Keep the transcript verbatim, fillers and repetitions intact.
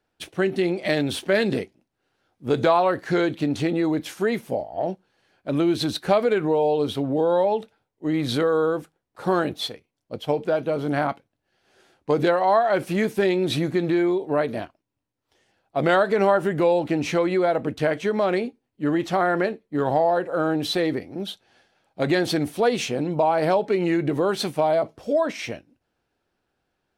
printing and spending, the dollar could continue its free fall and lose its coveted role as the world reserve currency. Let's hope that doesn't happen. But there are a few things you can do right now. American Hartford Gold can show you how to protect your money, your retirement, your hard-earned savings against inflation by helping you diversify a portion